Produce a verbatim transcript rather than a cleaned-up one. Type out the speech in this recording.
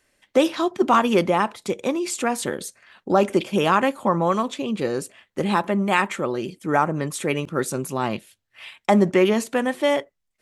They help the body adapt to any stressors, like the chaotic hormonal changes that happen naturally throughout a menstruating person's life. And the biggest benefit?